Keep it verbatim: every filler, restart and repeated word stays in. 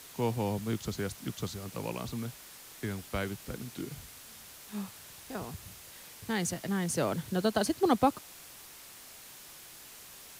K H, yksi asia, yksi asia on tavallaan semmoinen ikään kuin päivittäinen työ. Oh, joo, näin se, näin se on. No tota, sit mun on pakko